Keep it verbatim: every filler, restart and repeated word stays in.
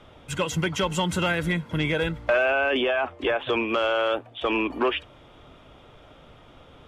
You've got some big jobs on today, have you, when you get in? Uh, yeah, yeah, some, uh, some rush